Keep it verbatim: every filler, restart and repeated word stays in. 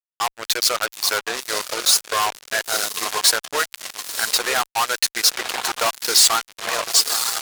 I'm Murtaza Hajizadeh, your host from Manhattan Books Network, and today I'm honored to be speaking to Doctor Simon Mills.